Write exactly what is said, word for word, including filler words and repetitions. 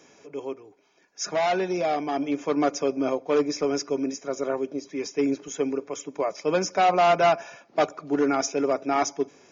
dohodu schválili. Já mám informace od mého kolegy slovenského ministra zdravotnictví, že stejným způsobem bude postupovat slovenská vláda, pak bude následovat nás pod